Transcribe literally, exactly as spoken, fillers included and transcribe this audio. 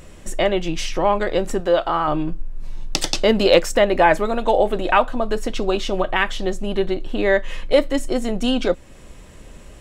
this energy stronger into the um in the extended, guys. We're going to go over the outcome of the situation, what action is needed here. If this is indeed your